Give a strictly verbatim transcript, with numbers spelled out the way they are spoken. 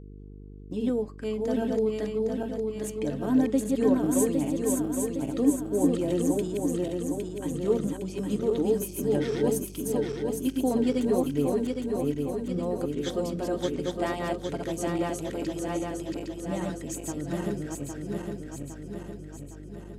Нелегкая это работа, работа. Сперва надо зерна снять, потом комья разбить, а зерна у земли толстые, жесткие, и комья твердые. Много пришлось поработать в тайне, пока земля мягкой стала.